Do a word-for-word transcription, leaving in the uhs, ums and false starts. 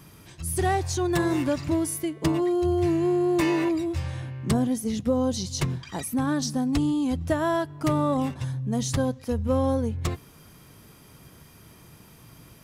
Sreću nam dopusti, uuu, mrziš Božić, a znaš da nije tako, nešto te boli.